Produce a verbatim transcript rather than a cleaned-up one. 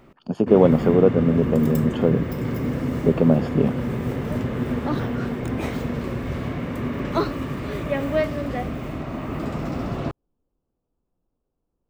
Así que bueno, seguro también depende mucho de, de qué maestría. 어, 연구했는데